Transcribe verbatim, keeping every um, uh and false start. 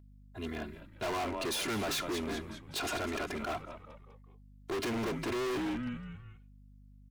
아니면 나와 함께 술을 마시고 있는 저 사람이라든가 모든 것들을